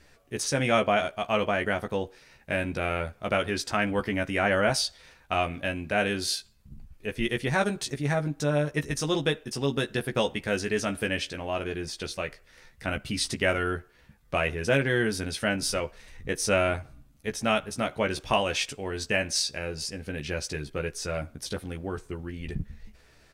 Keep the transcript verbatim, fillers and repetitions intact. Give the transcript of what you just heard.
It's semi-autobiographical and uh, about his time working at the I R S. Um, and that is, if you if you haven't if you haven't, uh, it, it's a little bit it's a little bit difficult because it is unfinished and a lot of it is just like kind of pieced together by his editors and his friends. So it's uh it's not it's not quite as polished or as dense as Infinite Jest is, but it's uh it's definitely worth the read.